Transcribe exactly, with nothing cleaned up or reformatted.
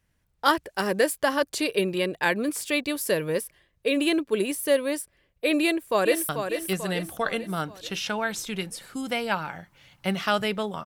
اَتھ عہدَس تحت چھِ انڈین ایڈمنسٹریٹو سروس، انڈین پولیس سروس، انڈین فاریسٹ سروس، is an important month to show our students who they are and how they belong.